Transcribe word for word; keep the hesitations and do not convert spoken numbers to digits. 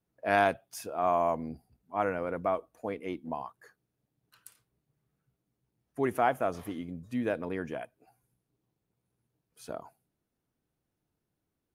at, um, I don't know, at about zero point eight Mach. forty-five thousand feet, you can do that in a Learjet. So.